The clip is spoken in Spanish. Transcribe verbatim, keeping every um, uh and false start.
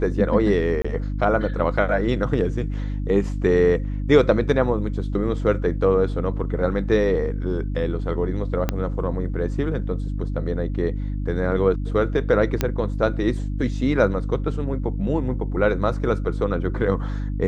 te decían, oye, jálame a trabajar ahí, ¿no? Y así, este, digo, también teníamos muchos, tuvimos suerte y todo eso, ¿no? Porque realmente eh, los algoritmos trabajan de una forma muy impredecible, entonces pues también hay que tener algo de suerte, pero hay que ser constante, y, eso, y sí, las mascotas son muy, muy, muy populares, más que las personas, yo creo.